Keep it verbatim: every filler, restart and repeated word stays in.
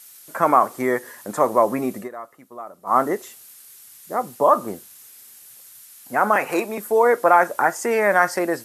come out here and talk about we need to get our people out of bondage. Y'all bugging. Y'all might hate me for it, but I, I sit here and I say this